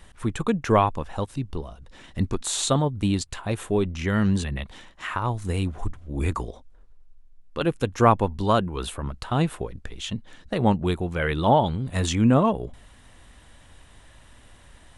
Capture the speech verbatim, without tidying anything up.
If we took a drop of healthy blood and put some of these typhoid germs in it, how they would wiggle. But if the drop of blood was from a typhoid patient, they won't wiggle very long, as you know.